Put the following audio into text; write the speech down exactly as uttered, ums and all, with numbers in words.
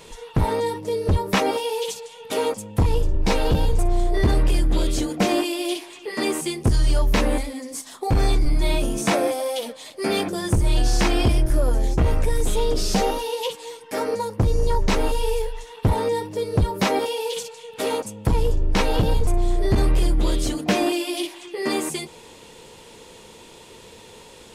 All up in your face, can't pay rent. Look at what you did. Listen to your friends when they say niggas ain't shit, cause niggas ain't shit. Come up in your crib, all up in your face, can't pay rent. Look at what you did. Listen.